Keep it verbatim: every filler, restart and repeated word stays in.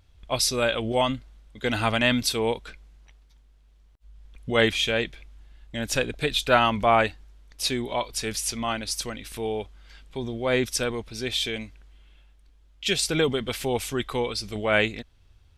oscillator one, we're going to have an M-torque wave shape. I'm going to take the pitch down by two octaves to minus twenty-four, pull the wavetable position just a little bit before three quarters of the way.